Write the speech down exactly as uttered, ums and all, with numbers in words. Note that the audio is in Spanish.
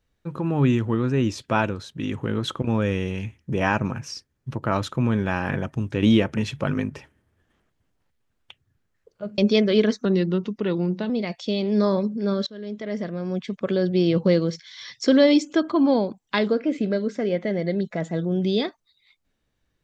Son como videojuegos de disparos, videojuegos como de, de armas, enfocados como en la, en la puntería principalmente. Ok, entiendo. Y respondiendo a tu pregunta, mira que no, no suelo interesarme mucho por los videojuegos. Solo he visto como algo que sí me gustaría tener en mi casa algún día.